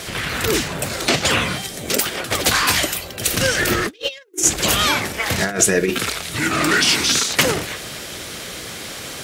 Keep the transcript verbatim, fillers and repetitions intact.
That's heavy. Delicious.